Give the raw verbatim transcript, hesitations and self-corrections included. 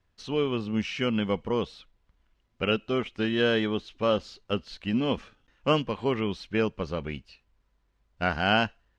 свой возмущенный вопрос. Про то, что я его спас от скинов, он, похоже, успел позабыть. — Ага,